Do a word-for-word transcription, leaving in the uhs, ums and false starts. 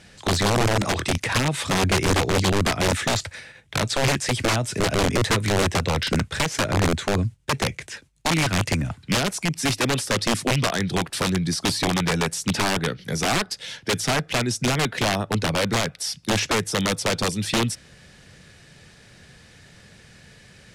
Diskussionen dann auch die K-Frage in der Union beeinflusst. Dazu hält sich Merz in einem Interview mit der deutschen Presseagentur bedeckt. Uli Reitinger. Merz gibt sich demonstrativ unbeeindruckt von den Diskussionen der letzten Tage. Er sagt, der Zeitplan ist lange klar und dabei bleibt's. Im Spätsommer zweitausendvierundzwanzig